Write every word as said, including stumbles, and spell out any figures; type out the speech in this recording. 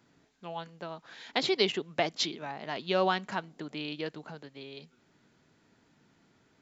No wonder. Actually, they should batch it, right? Like year one come today, year two come today.